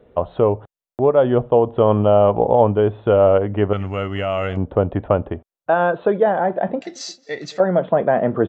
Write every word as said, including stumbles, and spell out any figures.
So what are your thoughts on uh, on this, uh, given where we are in twenty twenty? Uh, so yeah, I, I think it's it's very much like that Emperor's